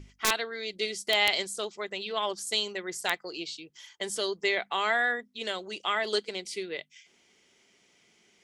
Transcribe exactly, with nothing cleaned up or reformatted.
how to reduce that and so forth. And you all have seen the recycle issue. And so there are, you know, we are looking into it.